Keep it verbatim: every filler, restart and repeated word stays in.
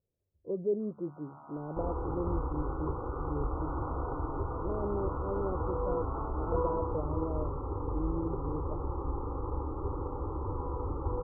Obere ikuku na-agba kilomita isii n'ụtụtụ, naanị anya ọchịcha ka a ga-atụ anya ya n'ime izu ụka a.